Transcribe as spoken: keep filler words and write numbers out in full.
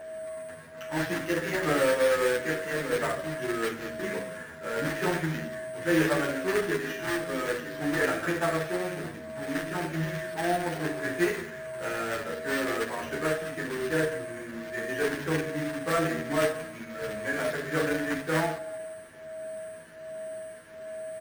Ensuite, quatrième, euh, quatrième partie de, de ce livre, euh, mission publique. Donc là, il y a pas mal de choses. Il y a des choses euh, qui sont liées à la préparation pour mission publique entre préfets. Euh, parce que, euh, enfin, je ne sais pas si c'est votre cas, si vous avez déjà mission publique ou pas, mais moi, euh, même après plusieurs années d'expérience,